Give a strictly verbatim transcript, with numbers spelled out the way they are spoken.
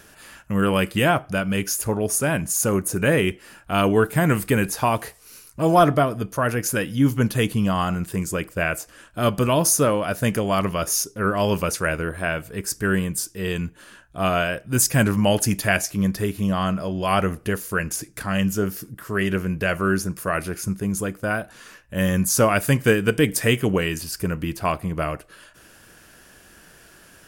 And we were like, yeah, that makes total sense. So today, uh, we're kind of going to talk a lot about the projects that you've been taking on and things like that. Uh, but also, I think a lot of us, or all of us rather, have experience in uh, this kind of multitasking and taking on a lot of different kinds of creative endeavors and projects and things like that. And so I think the, the big takeaway is just going to be talking about